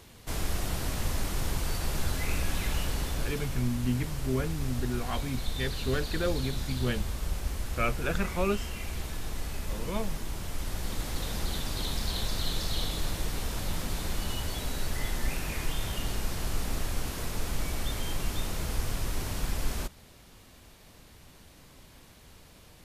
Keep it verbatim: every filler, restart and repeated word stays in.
تقريبا كان بيجيب جوان بالعبيط، جايب سؤال كده وجيب فيه جوان، ففي الاخر خالص اه